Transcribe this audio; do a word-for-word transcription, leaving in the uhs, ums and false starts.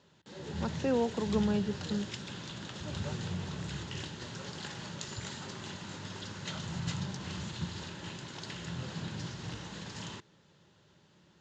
Мосты округа Мэдисон.